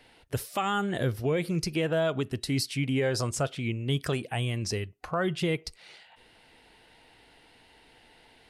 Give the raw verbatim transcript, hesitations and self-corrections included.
The fun of working together with the two studios on such a uniquely A N Z project.